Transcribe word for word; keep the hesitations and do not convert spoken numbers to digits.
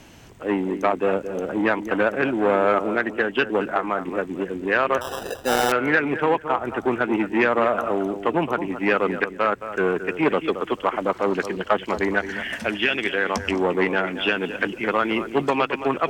أي بعد أيام قلائل، وهنالك جدول أعمال لهذه الزيارة. من المتوقع أن تكون هذه الزيارة أو تضم هذه الزيارة ملفات كثيرة سوف تطرح على طاولة النقاش ما بين الجانب العراقي وبين الجانب الإيراني، ربما تكون